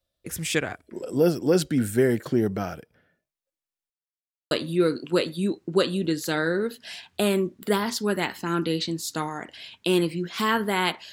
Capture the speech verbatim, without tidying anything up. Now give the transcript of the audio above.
make some shit up. Let's let's be very clear about it. What you're, what you, what you deserve, and that's where that foundation starts. And if you have that